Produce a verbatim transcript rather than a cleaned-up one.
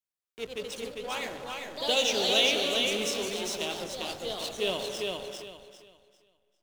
If it's required, does your lane resources have a fill?